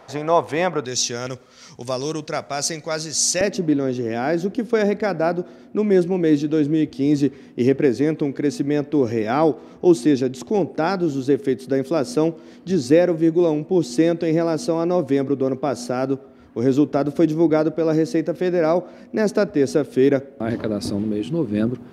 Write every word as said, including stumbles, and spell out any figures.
Em novembro deste ano, o valor ultrapassa em quase sete bilhões de reais, o que foi arrecadado no mesmo mês de dois mil e quinze e representa um crescimento real, ou seja, descontados os efeitos da inflação, de zero vírgula um por cento em relação a novembro do ano passado. O resultado foi divulgado pela Receita Federal nesta terça-feira. A arrecadação no mês de novembro